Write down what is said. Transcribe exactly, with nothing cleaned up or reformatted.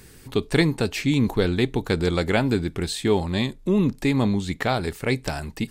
trentacinque all'epoca della Grande Depressione, un tema musicale fra i tanti